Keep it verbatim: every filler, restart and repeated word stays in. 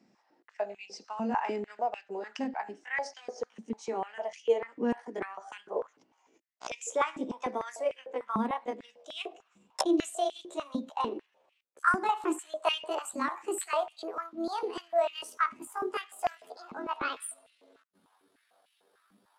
van die munisipale eiendomme wat moontlik aan die Vrystaatse provinsiale regering oorgedra gaan word. Dit sluit die Intabazwe Openbare Biblioteek en die Sedi Kliniek in. Albei fasiliteite is lank gesluit en ontneem inwoners van gesondheidsorg en onderwys.